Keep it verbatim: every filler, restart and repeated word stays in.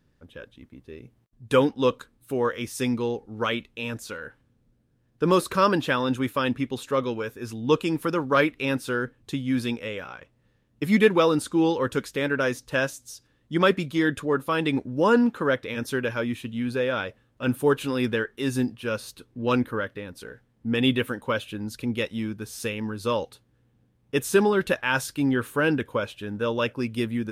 on ChatGPT. Don't look for a single right answer. The most common challenge we find people struggle with is looking for the right answer to using A I. If you did well in school or took standardized tests, you might be geared toward finding one correct answer to how you should use A I. Unfortunately, there isn't just one correct answer. Many different questions can get you the same result. It's similar to asking your friend a question. They'll likely give you the